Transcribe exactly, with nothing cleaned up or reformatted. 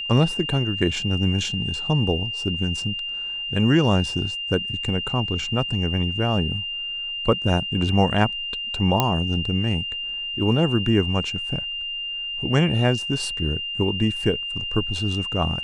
"Unless the congregation of the mission is humble," said Vincent, "and realizes that it can accomplish nothing of any value, but that it is more apt to mar than to make, it will never be of much effect. But when it has this spirit, it will be fit for the purposes of God.